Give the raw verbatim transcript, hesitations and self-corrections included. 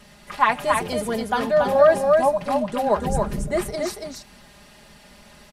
Practice is when thunder roars, go indoors. This is